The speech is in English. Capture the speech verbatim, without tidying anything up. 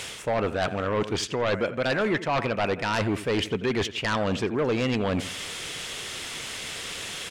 thought of that when I wrote the story, but, but I know you're talking about a guy who faced the biggest challenge that really anyone